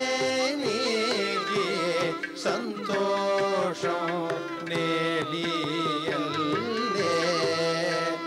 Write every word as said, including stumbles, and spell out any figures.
നീകി സന്തോഷം നേടിയല്ലേ